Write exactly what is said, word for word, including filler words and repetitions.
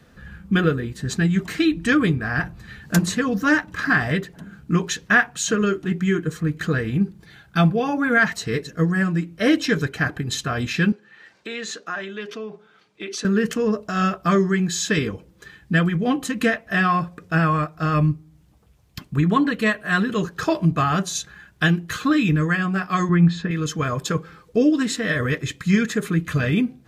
millilitres. Now you keep doing that until that pad looks absolutely beautifully clean. And while we're at it, around the edge of the capping station is a little, it's a little uh, O-ring seal. Now we want to get our, our um, we want to get our little cotton buds and clean around that O-ring seal as well. So all this area is beautifully clean.